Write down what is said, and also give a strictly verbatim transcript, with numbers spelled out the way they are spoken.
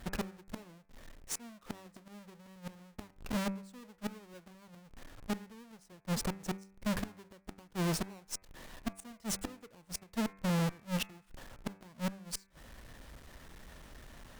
echoed the call. Seeing crowds of wounded men running back can be the sort of rule of an army, under all the circumstances, concluded that the battle was lost, and sent his favourite officer to the command-in-chief with that news.